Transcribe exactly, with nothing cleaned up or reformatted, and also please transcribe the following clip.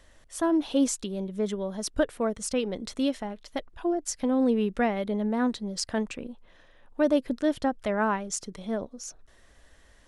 Some hasty individual has put forth a statement to the effect that poets can only be bred in a mountainous country, where they could lift up their eyes to the hills.